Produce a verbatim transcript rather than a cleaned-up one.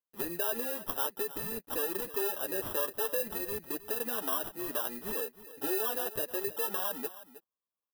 ઝીંડાનું છાતીથી ચૌરીકો અને સોરપોટેલ જેવી ડુક્કરના માંસની વાનગીઓ ગોવાના કેથોલિકોમાં